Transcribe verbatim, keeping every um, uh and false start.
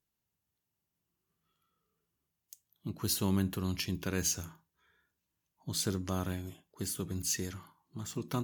In questo momento non ci interessa osservare questo pensiero, ma soltanto